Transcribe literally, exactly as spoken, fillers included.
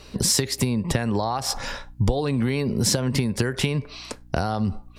sixteen ten loss. Bowling Green seventeen thirteen. Um,